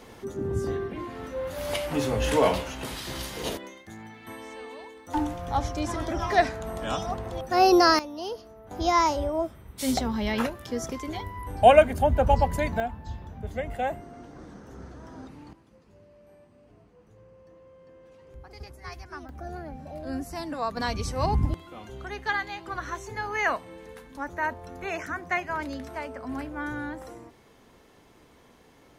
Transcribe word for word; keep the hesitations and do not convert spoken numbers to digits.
Wieso hast du Angst? So, auf diese Brücke. Ja? Nein, nein, nicht. Ja, jo. Tension, ja, jo. Kios geht in. Oh, schau, jetzt kommt der Papa gesehen, ne? Der Schwenker.うん、線路は危ないでしょ。これからね、この橋の上を渡って反対側に行きたいと思います。